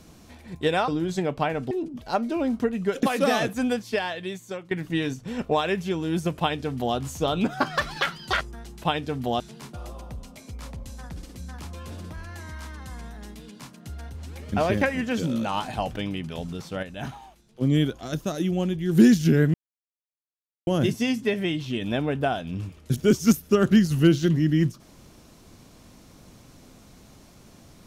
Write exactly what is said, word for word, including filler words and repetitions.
You know, losing a pint of blood. I'm doing pretty good. My son. Dad's in the chat and he's so confused. Why did you lose a pint of blood, son? Pint of blood. I like how you're just not helping me build this right now. We need. I thought you wanted your vision. What? This is the vision. Then we're done. If this is thirty's vision, he needs.